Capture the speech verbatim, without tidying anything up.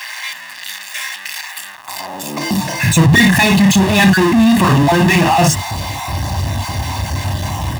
So big thank you to Andrew E. for lending us